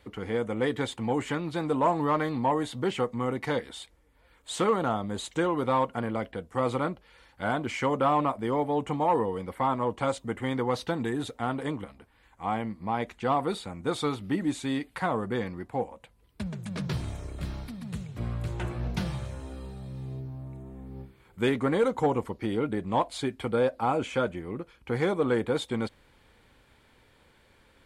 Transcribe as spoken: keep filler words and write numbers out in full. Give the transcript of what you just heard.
to hear the latest motions in the long-running Maurice Bishop murder case. Suriname is still without an elected president, and showdown at the Oval tomorrow in the final test between the West Indies and England. I'm Mike Jarvis, and this is B B C Caribbean Report. The Grenada Court of Appeal did not sit today as scheduled to hear the latest in a